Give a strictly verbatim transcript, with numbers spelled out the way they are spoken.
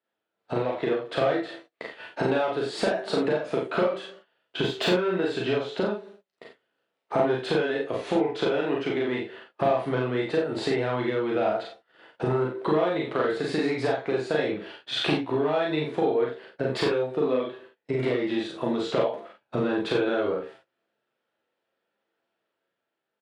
and lock it up tight. And now to set some depth of cut, just turn this adjuster. I'm going to turn it a full turn, which will give me half a millimetre, and see how we go with that. And then the grinding process is exactly the same. Just keep grinding forward until the lug engages on the stop, and then turn over.